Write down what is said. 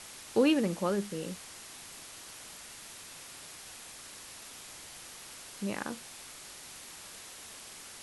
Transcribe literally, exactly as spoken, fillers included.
or even in quality. Yeah.